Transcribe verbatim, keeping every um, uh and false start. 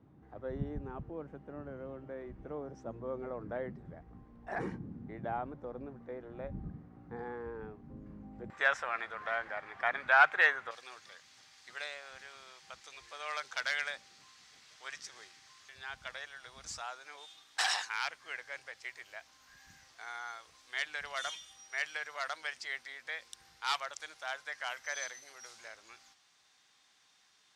അപ്പോൾ ഈ നാൽപ്പത് വർഷത്തിനോട് കൊണ്ട് ഇത്ര ഒരു സംഭവങ്ങൾ ഉണ്ടായിട്ടില്ല. ഈ ഡാം തുറന്നു വിട്ടതിലുള്ള വ്യത്യാസമാണ് ഇതുണ്ടാകാൻ കാരണം. കാരണം രാത്രി ഇത് തുറന്നു വിട്ട് ഇവിടെ ഒരു പത്ത് മുപ്പതോളം കടകൾ ഒലിച്ചു പോയി. ആ കടയിലുള്ള ഒരു സാധനവും ആർക്കും എടുക്കാൻ പറ്റിയിട്ടില്ല. മേളിലൊരു വടം മേളിലൊരു വടം വലിച്ചു കെട്ടിയിട്ട് ആ വടത്തിന് താഴത്തേക്ക് ആൾക്കാരെ ഇറങ്ങി വിടില്ലായിരുന്നു.